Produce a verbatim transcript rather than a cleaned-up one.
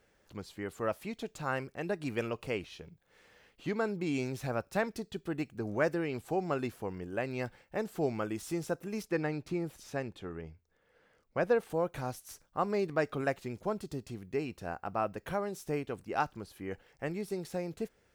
atmosphere for a future time and a given location. Human beings have attempted to predict the weather informally for millennia and formally since at least the nineteenth century. Weather forecasts are made by collecting quantitative data about the current state of the atmosphere and using scientific